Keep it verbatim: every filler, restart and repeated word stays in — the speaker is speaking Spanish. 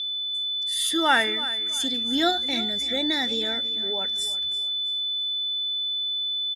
Swire sirvió en los Grenadier Guards.